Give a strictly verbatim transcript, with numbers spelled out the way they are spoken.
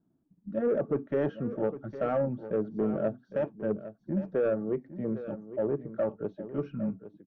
Their application for asylum has been accepted since they are victims of political persecution.